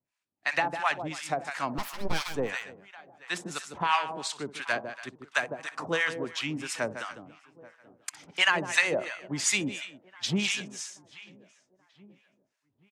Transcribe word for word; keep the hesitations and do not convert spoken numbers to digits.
And that's why Jesus had to come. This is a powerful scripture that, that declares what Jesus has done. In Isaiah, we see Jesus